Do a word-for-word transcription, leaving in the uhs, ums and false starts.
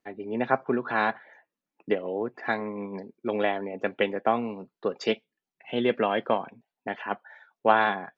อ่าอย่างงี้นะครับคุณลูกค้าเดี๋ยวทางโรงแรมเนี่ยจำเป็นจะต้องตรวจเช็กให้เรียบร้อยก่อนนะครับว่า